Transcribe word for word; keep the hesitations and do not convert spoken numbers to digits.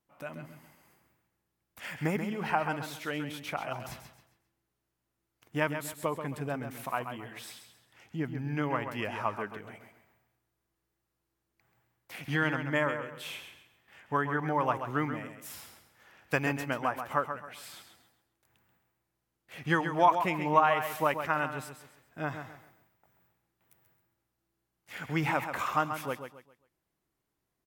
them. Maybe you have an estranged child. You haven't spoken to them in five years. You have no idea how they're doing. You're in a marriage where you're more like roommates than intimate life partners. You're walking life like kind of just, uh. We have conflict